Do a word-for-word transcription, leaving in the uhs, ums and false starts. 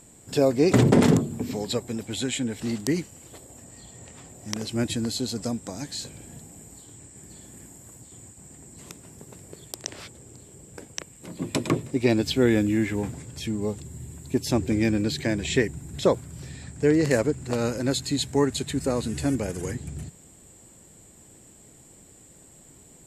Tailgate folds up into position if need be. And as mentioned, this is a dump box. Again, it's very unusual to uh, get something in in this kind of shape. So, there you have it. Uh, an S T Sport. It's a two thousand ten, by the way.